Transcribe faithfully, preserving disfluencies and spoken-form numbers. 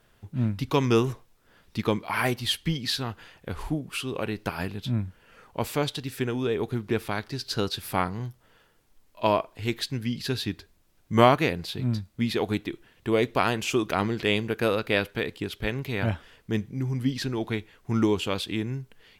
Mm. De går med. De går, ej, de spiser af huset, og det er dejligt. Mm. Og først da de finder ud af, okay, vi bliver faktisk taget til fange, og heksen viser sit mørke ansigt, mm. viser, okay, det, det var ikke bare en sød gammel dame, der gad at give os pandekager, ja. Men nu hun viser nu, okay, hun låser os inde